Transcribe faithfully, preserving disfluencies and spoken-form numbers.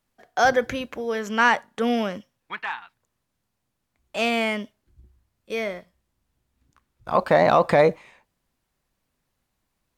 other people is not doing. one thousand. And yeah. Okay, okay.